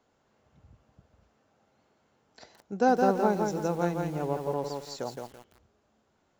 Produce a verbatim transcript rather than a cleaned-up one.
Да, давай, задавай меня вопрос, все.